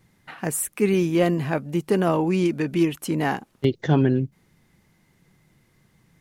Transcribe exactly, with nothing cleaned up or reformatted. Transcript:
هەسکری یەن هەفدیتنەوەی ببیرتینە. They come and